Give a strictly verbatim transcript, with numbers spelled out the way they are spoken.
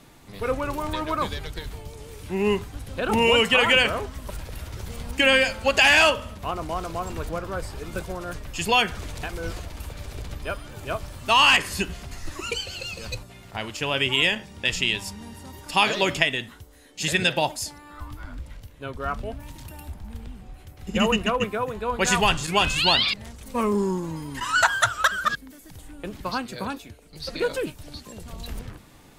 Bueno, bueno, bueno, bueno. Ooh. Hit him. Ooh, get him, get him. Get him. What the hell? On him, on him, on him. Like whatever. In the corner. She's low. Can't move. Yep, yep. Nice. Yeah. Alright, we'll chill over here. There she is. Target hey. located. She's hey. in the box. No grapple. Going, going, going, going. Wait, she's one, she's one, she's one. Boom. And behind you, behind you. I got you.